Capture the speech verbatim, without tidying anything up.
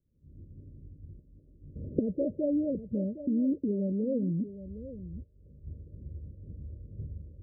Afẹ́fẹ́ yóò fẹ́ ní ìrọ̀lẹ́ yìí.